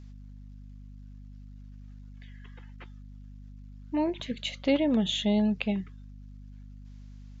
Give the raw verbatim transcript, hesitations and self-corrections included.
мультик четыре машинки